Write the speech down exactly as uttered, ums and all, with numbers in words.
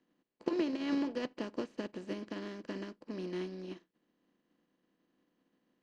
kkumi n'emu gattako ssatu zenkanankana kkumi na nnya.